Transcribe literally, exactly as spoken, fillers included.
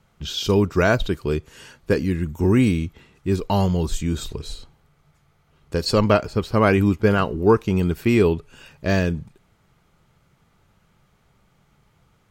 so drastically that your degree is almost useless. That somebody, somebody who's been out working in the field and